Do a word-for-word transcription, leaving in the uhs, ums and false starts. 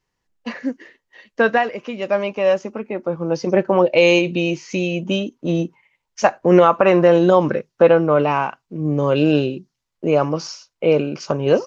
Total, es que yo también quedé así porque pues uno siempre es como A, B, C, D, y, o sea, uno aprende el nombre, pero no la, no el, digamos, el sonido.